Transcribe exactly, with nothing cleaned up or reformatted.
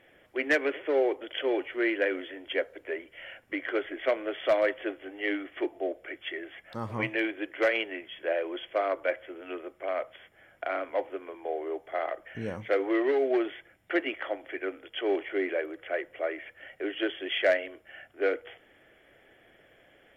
We never thought the torch relay was in jeopardy because it's on the site of the new football pitches. Uh-huh. We knew the drainage there was far better than other parts um, of the Memorial Park. Yeah. So we were always pretty confident the torch relay would take place. It was just a shame that